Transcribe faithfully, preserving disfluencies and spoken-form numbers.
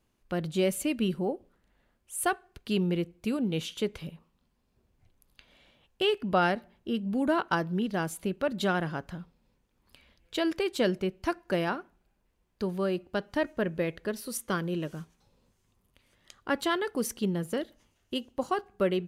पर जैसे भी हो, सबकी मृत्यु निश्चित है। एक बार एक बूढ़ा आदमी रास्ते पर जा रहा था। चलते चलते थक गया तो वह एक पत्थर पर बैठकर सुस्ताने लगा। अचानक उसकी नज़र एक बहुत बड़े